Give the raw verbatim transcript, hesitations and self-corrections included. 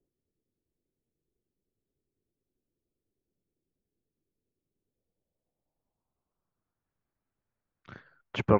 Tu parles